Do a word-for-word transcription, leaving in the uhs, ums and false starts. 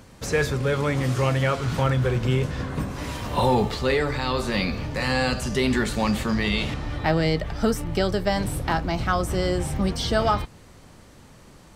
Obsessed with leveling and grinding up and finding better gear. Oh, player housing. That's a dangerous one for me. I would host guild events at my houses. We'd show off